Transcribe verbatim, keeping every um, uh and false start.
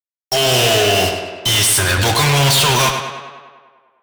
おー、いいっすね。僕も小学